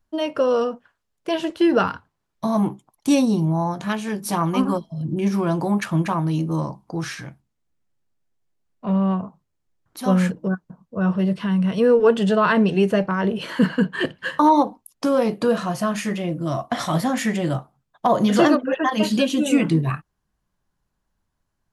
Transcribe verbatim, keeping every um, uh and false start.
那个电视剧吧？嗯，电影哦，它是讲那个啊，女主人公成长的一个故事，哦，我叫什我我要回去看一看，因为我只知道艾米丽在巴黎。哦，对对，好像是这个，哎，好像是这个。哦，你说《艾米这个不丽在巴黎》是是电视电视剧吗？剧对吧？